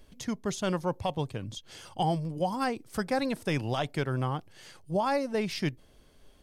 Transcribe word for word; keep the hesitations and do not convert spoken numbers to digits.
two percent of Republicans on why, forgetting if they like it or not, why they should